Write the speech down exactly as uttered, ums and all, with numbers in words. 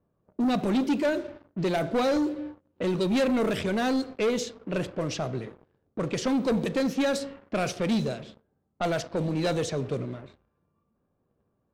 una política de la cual el gobierno regional es responsable, porque son competencias transferidas a las comunidades autónomas.